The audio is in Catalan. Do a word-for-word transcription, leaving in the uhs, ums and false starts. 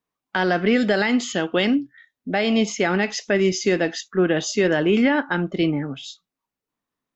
A l'abril de l'any següent va iniciar una expedició d'exploració de l'illa amb trineus.